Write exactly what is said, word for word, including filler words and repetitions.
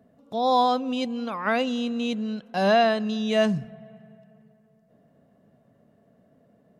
min aynin aniyah